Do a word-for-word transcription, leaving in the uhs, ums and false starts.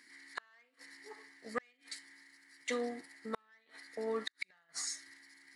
I went to my old class.